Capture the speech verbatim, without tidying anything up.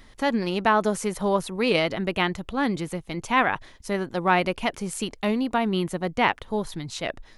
Suddenly, Baldos's horse reared and began to plunge as if in terror, so that the rider kept his seat only by means of adept horsemanship.